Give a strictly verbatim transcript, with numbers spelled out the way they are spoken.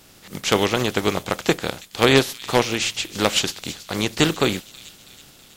przełożenie tego na praktykę to jest korzyść dla wszystkich, a nie tylko i